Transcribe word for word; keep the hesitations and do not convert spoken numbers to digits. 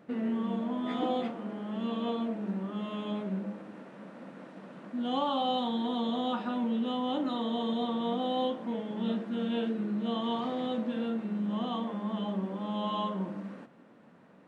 لا حول ولا قوة إلا بالله